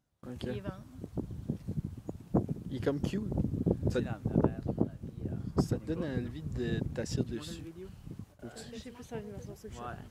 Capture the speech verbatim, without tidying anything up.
Okay. Il est vent. Il est comme cute. Ça, dans, dans la vie, euh, ça te donne envie de t'asseoir dessus. Je sais plus si ça va venir sur ce ouais.